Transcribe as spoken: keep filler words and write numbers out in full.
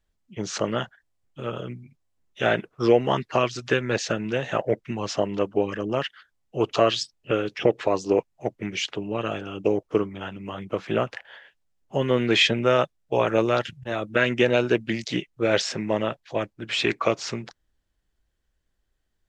insana. Ee, Yani roman tarzı demesem de, ya okumasam da bu aralar o tarz e, çok fazla okumuştum var. Hala da okurum yani, manga filan. Onun dışında bu aralar ya ben genelde bilgi versin bana, farklı bir şey katsın